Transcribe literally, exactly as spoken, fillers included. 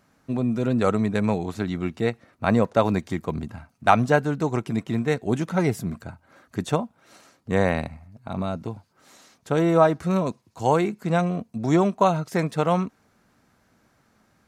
분들은 여름이 되면 옷을 입을 게 많이 없다고 느낄 겁니다. 남자들도 그렇게 느끼는데 오죽하겠습니까? 그쵸? 예, 아마도 저희 와이프는 거의 그냥 무용과 학생처럼